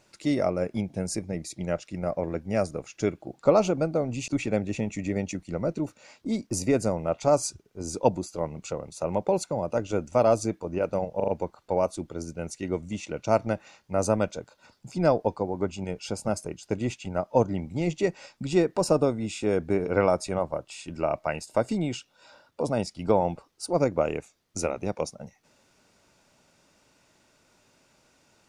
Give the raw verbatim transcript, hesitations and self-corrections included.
krótkiej, ale intensywnej wspinaczki na Orle Gniazdo w Szczyrku. Kolarze będą dziś sto siedemdziesiąt dziewięć kilometrów i zwiedzą na czas z obu stron Przełęcz Salmopolską, a także dwa razy podjadą obok Pałacu Prezydenckiego w Wiśle Czarne na zameczek. Finał około godziny szesnastej czterdzieści na Orlim Gnieździe, gdzie posadowi się, by relacjonować dla Państwa finisz, poznański gołąb Sławek Bajew z Radia Poznań.